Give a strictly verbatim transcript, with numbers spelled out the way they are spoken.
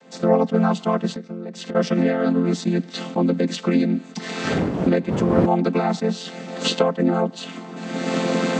So all that will now start is an excursion here, and we will see it on the big screen. Make a tour along the glasses, starting out